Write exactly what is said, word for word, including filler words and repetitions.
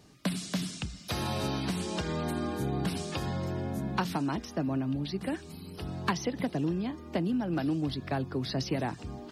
Afamats de bona música? A Ser Catalunya tenim el menú musical que us saciarà.